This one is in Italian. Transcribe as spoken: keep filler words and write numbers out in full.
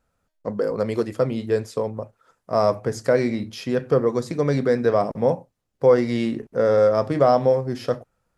vabbè, un amico di famiglia, insomma, a pescare i ricci e proprio così come li prendevamo, poi li eh, aprivamo, risciacquavamo